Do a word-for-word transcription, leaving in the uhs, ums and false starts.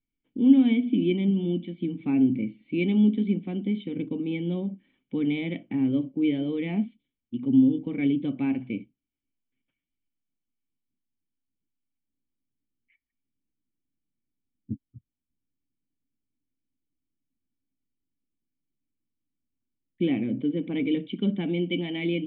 Uno es si vienen muchos infantes. Si vienen muchos infantes, yo recomiendo poner a dos cuidadoras y como un corralito aparte. Claro, entonces para que los chicos también tengan alguien